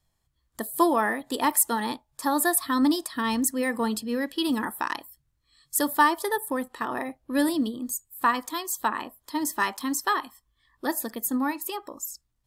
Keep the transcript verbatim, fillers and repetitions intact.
The four, the exponent, tells us how many times we are going to be repeating our five. So five to the fourth power really means five times five times five times five. Let's look at some more examples.